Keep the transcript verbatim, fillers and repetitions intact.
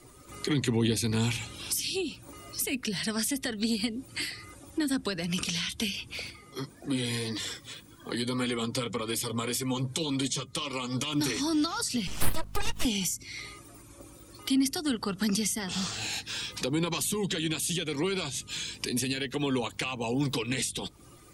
¿Creen que voy a cenar? Sí, sí, claro, vas a estar bien. Nada puede aniquilarte. Bien. Ayúdame a levantar para desarmar ese montón de chatarra andante. No, Nosle, no puedes. Tienes todo el cuerpo enyesado. Dame una bazooka y una silla de ruedas. Te enseñaré cómo lo acabo aún con esto.